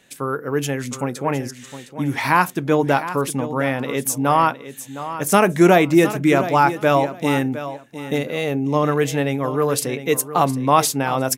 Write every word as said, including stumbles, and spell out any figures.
for originators in twenty twenty is you have to build that personal brand. It's not it's not a good idea to be a black belt in in loan originating or real estate. It's a must now, and that's